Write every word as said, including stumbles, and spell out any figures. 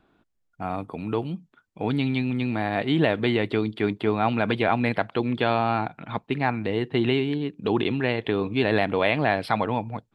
Ờ, cũng đúng. Ủa nhưng nhưng nhưng mà ý là bây giờ trường trường trường ông là bây giờ ông đang tập trung cho học tiếng Anh để thi lý đủ điểm ra trường với lại làm đồ án là xong rồi đúng không?